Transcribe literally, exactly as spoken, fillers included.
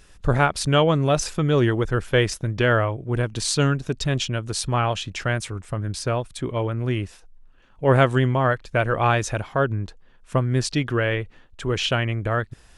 Perhaps no one less familiar with her face than Darrow would have discerned the tension of the smile she transferred from himself to Owen Leith, or have remarked that her eyes had hardened from misty gray to a shining dark.